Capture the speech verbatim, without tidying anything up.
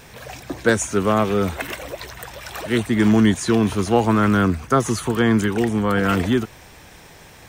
Beste Ware, richtige Munition fürs Wochenende. Das ist Forensi Rosenweiher hier.